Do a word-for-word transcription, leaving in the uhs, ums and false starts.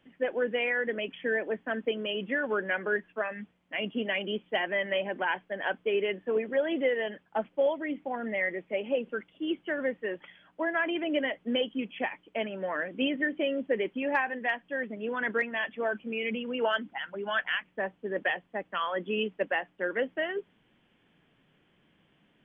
that were there to make sure it was something major were numbers from nineteen ninety-seven. They had last been updated. So we really did an, a full reform there to say, hey, for key services, we're not even going to make you check anymore. These are things that if you have investors and you want to bring that to our community, we want them. We want access to the best technologies, the best services.